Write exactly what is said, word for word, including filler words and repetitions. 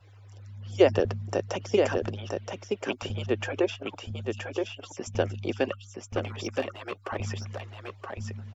Yeah, that the taxi yeah, company, the taxi company, the traditional, the traditional system, even system, even dynamic pricing, dynamic pricing.